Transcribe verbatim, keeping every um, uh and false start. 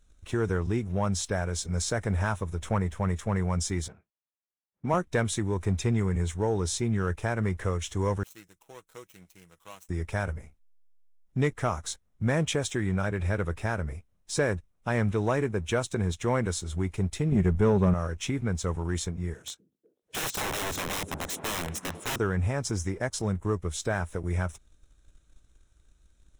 secure their League One status in the second half of the twenty twenty twenty-one season. Mark Dempsey will continue in his role as senior academy coach to oversee the core coaching team across the academy. Nick Cox, Manchester United head of academy, said, "I am delighted that Justin has joined us as we continue to build on our achievements over recent years. Justin has a wealth of experience that further enhances the excellent group of staff that we have."